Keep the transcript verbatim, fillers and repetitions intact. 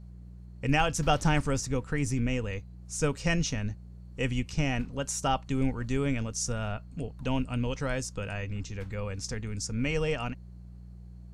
And now it's about time for us to go crazy melee. So Kenshin, if you can, let's stop doing what we're doing and let's, uh, well, don't unmilitarize, but I need you to go and start doing some melee on